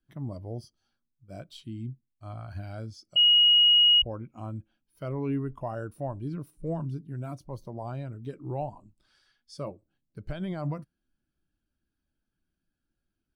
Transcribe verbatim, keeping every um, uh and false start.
income levels that she uh, has reported on federally required forms. These are forms that you're not supposed to lie on or get wrong. So depending on what